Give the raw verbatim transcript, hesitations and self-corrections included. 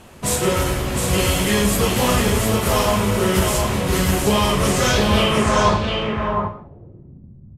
He is the finest of conquerors. You are a